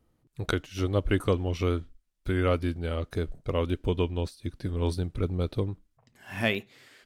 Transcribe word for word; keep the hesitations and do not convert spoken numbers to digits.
Okay, čiže napríklad môže priradiť nejaké pravdepodobnosti k tým rôznym predmetom. Hej,